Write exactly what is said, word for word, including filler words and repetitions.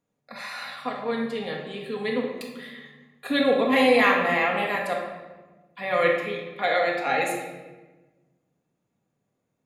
ขอโทษจริง ๆ อะพี่ คือไม่รู้ คือหนูก็พยายามแล้วในการจะ priority prioritize